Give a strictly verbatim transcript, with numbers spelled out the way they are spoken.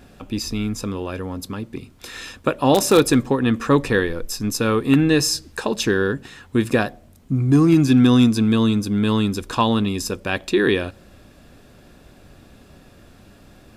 be seen, some of the lighter ones might be. But also it's important in prokaryotes. And so in this culture, we've got millions and millions and millions and millions of colonies of bacteria.